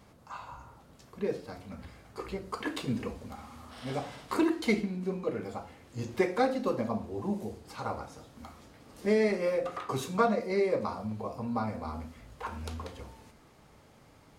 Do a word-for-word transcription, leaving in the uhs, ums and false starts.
아, 그래서 자기는 그게 그렇게 힘들었구나. 내가 그렇게 힘든 거를 내가 이때까지도 내가 모르고 살아왔었구나. 애의, 그 순간에 애의 마음과 엄마의 마음이 닿는 거죠.